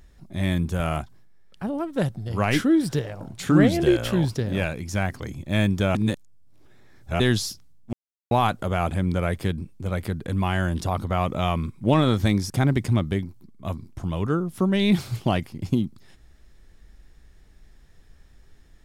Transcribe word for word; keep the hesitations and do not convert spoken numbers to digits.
And uh, I love that name. Right? Truesdale. Truesdale. Randy Truesdale. Yeah, exactly. And uh, uh, there's a lot about him that I could that I could admire and talk about. Um, one of the things kind of become a big uh, promoter for me. Like he